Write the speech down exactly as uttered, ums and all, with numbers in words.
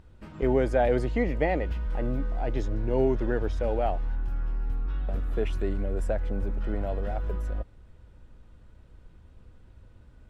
It was, uh, it was a huge advantage. I, I just know the river so well. I fished the, you know, the sections in between all the rapids. So.